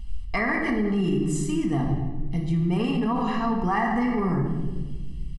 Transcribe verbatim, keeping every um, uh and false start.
Eric and Enid see them, and you may know how glad they were.